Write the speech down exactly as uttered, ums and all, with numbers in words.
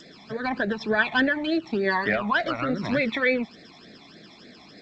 So we're going to put this right underneath here. Yep, what is right in Sweet Dreams